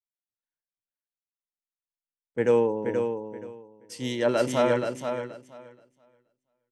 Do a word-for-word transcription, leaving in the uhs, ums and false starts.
Pero pero sí, al al saber al saber